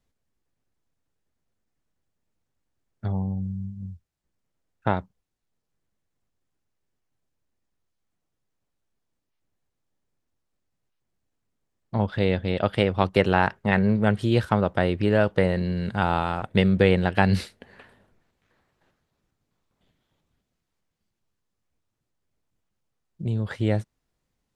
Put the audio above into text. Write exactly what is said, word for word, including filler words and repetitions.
อ๋อครับโอเคโอเคโอเคพอเก็ตละงั้นวันพี่คำต่อไปพี่เลือกเป็นอ่าเมมเบรนละกัน นิวเคลียส